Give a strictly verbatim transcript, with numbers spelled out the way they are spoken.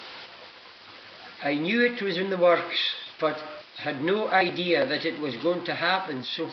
I knew it was in the works, but had no idea that it was going to happen so